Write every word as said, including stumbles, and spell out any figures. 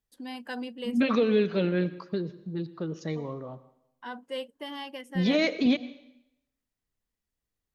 उसमें कमी प्लेस हो। बिल्कुल बिल्कुल बिल्कुल बिल्कुल सही बोल रहा हूँ। अब देखते हैं कैसा ये रहता ये